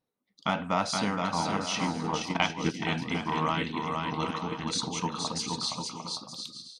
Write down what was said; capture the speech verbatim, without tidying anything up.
At Vassar College, she was active in a variety of political and social causes.